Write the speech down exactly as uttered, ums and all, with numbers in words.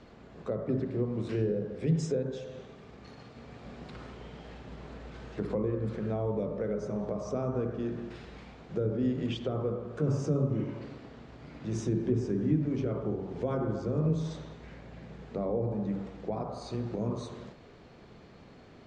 O capítulo que vamos ver é vinte e sete. Eu falei no final da pregação passada que Davi estava cansando de ser perseguido já por vários anos, da ordem de quatro, cinco anos,